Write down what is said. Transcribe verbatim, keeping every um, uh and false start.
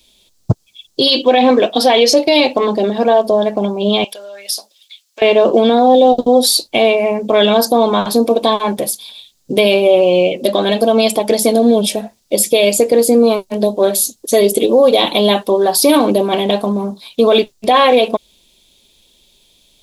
Y por ejemplo, o sea, yo sé que como que ha mejorado toda la economía y todo eso, pero uno de los eh, problemas como más importantes de, de cuando una economía está creciendo mucho es que ese crecimiento pues se distribuya en la población de manera como igualitaria y